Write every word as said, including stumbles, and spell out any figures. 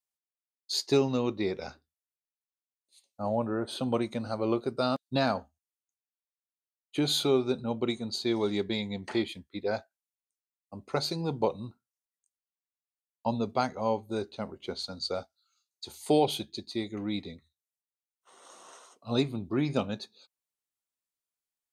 Still no data. I wonder if somebody can have a look at that. Now, just so that nobody can say, well, you're being impatient, Peter, I'm pressing the button on the back of the temperature sensor to force it to take a reading. I'll even breathe on it.